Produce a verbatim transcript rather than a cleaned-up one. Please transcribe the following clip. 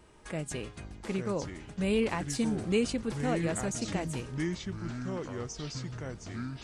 까지. 그리고 까지. 매일 아침 그리고 네 시부터 매일 여섯 시까지. 네 시부터 여섯 시까지.